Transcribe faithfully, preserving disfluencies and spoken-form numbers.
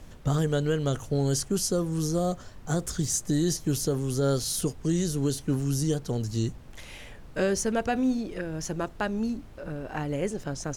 par Emmanuel Macron. Est-ce que ça vous a attristé? Est-ce que ça vous a surprise ou est-ce que vous y attendiez? Euh, ça m'a pas mis, euh, ça m'a pas mis euh, à l'aise. Enfin, ça,